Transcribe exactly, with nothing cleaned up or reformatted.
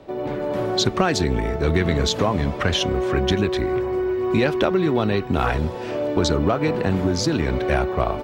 Surprisingly, though giving a strong impression of fragility, the F W one eighty-nine was a rugged and resilient aircraft.